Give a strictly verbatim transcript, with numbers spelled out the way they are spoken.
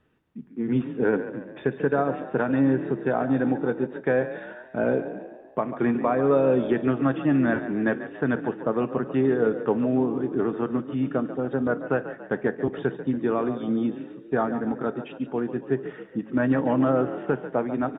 Předseda strany sociálně demokratické pan Klintbeil jednoznačně ne, ne, se nepostavil proti tomu rozhodnutí kancléře Merze, tak jak to předtím dělali jiní sociálně demokratičtí politici. Nicméně on se staví na